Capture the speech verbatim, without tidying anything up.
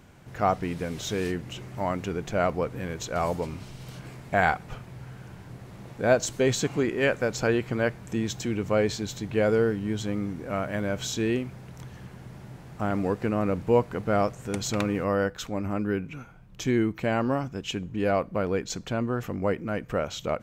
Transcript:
copied and saved onto the tablet in its album app. That's basically it. That's how you connect these two devices together using uh, N F C. I'm working on a book about the Sony R X one hundred two camera that should be out by late September from white knight press dot com.